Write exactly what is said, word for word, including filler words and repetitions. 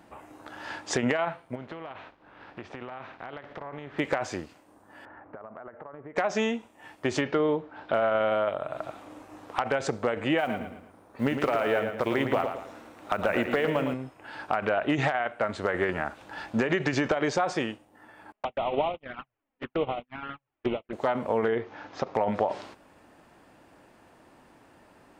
Sehingga muncullah istilah elektronifikasi. Dalam elektronifikasi, di situ eh, ada sebagian mitra yang terlibat, ada e-payment, ada e-health, dan sebagainya. Jadi digitalisasi pada awalnya itu hanya dilakukan oleh sekelompok